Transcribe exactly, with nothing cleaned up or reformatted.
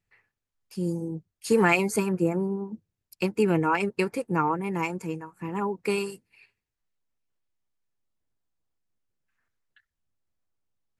Thì khi mà em xem thì em em tin vào nó, em yêu thích nó nên là em thấy nó khá là ok.